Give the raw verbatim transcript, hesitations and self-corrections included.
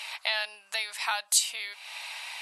and they've had to